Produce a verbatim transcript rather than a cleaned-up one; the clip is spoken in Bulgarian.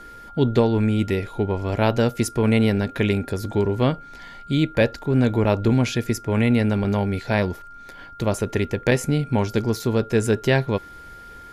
Отдолу ми иде хубава рада в изпълнение на Калинка Сгурова и Петко на гора Думаше в изпълнение на Манол Михайлов. Това са трите песни, може да гласувате за тях в